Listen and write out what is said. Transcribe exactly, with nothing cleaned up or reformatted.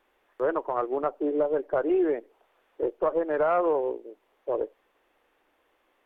bueno, con algunas islas del Caribe. Esto ha generado, por,